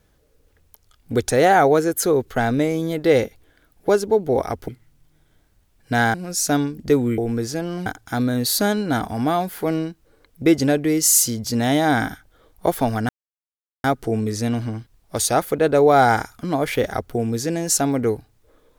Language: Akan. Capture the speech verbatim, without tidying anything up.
Botaeɛ a wɔdze tew prama yi nye dɛ wɔdze bɔbɔ apo na nsɛm dawur wɔ mbedzen na amansuon na ɔmanfo no begyina do esi gyinae a ɔfa hɔn apɔwmudzen ho. Ɔsoafo dadaw a na ɔhwɛ apɔwmudzen nsɛm do